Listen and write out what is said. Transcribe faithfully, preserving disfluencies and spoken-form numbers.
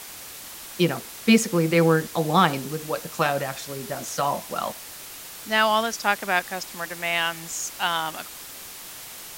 you know, basically they weren't aligned with what the cloud actually does solve well. Now, all this talk about customer demands, um,